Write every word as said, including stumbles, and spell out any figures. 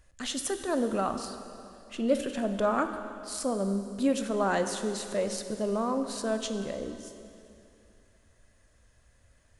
As she sat there in the glass, she lifted her dark, solemn, beautiful eyes to his face with a long, searching gaze.